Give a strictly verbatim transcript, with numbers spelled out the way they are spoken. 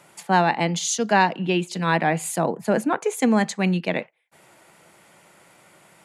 flour and sugar, yeast, and iodized salt. So it's not dissimilar to when you get it